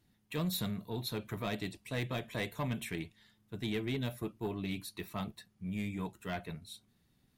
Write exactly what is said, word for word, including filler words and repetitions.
Johnson also provided play-by-play commentary for the Arena Football League's defunct New York Dragons.